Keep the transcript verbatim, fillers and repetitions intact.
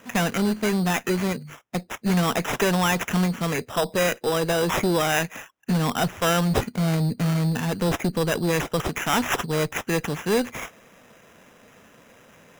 So anything that isn't, you know, externalized coming from a pulpit, or those who are, you know, affirmed, and, and uh, those people that we are supposed to trust with spiritual truth,